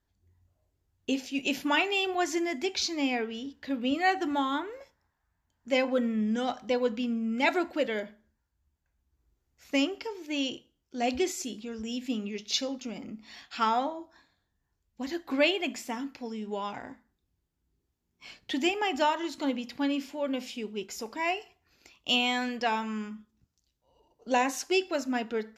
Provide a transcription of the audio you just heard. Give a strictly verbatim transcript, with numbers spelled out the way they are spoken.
If you, if my name was in a dictionary, Karina the mom, there would not, there would be never quitter. Think of the legacy you're leaving your children. How, what a great example you are. Today, my daughter is going to be twenty-four in a few weeks, okay? And um, last week was my birthday.